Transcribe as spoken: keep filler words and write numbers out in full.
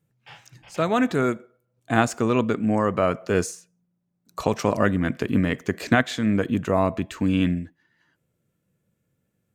So I wanted to ask a little bit more about this cultural argument that you make, the connection that you draw between